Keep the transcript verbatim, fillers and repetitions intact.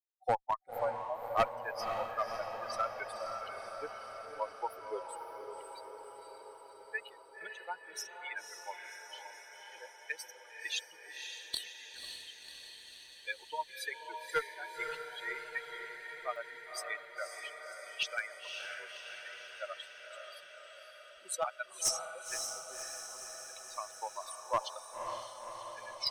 korkmakta fayda var. Herkes ortam kendine sen göstermeyecektir. Umarım profil görüntüsü. Peki, önce ben testi bir yere koymalıyım. Evet, test eşittir iki ve otomobil sektörü kökten değiştireceği bana bir bisikletler var. İşten yapılmış araştırmacısı. Bu zaten aslında testleri transformasyon başlatıyor.